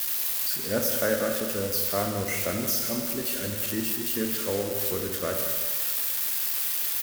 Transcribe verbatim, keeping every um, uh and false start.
Zuerst heiratete das Paar nur standesamtlich, eine kirchliche Trauung wurde gleich.